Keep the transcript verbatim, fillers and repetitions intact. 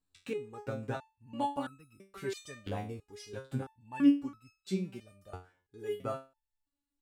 ꯀꯤ ꯃꯇꯝꯗ ꯃꯄꯥꯟꯗꯒꯤ ꯈ꯭ꯔꯤꯁꯇꯤꯌꯟ ꯂꯥꯏꯅꯤꯡ ꯄꯨꯁꯤꯜꯂꯛꯇꯨꯅ ꯃꯅꯤꯄꯨꯔꯒꯤ ꯆꯤꯡꯒꯤ ꯂꯝꯗ ꯂꯩꯕ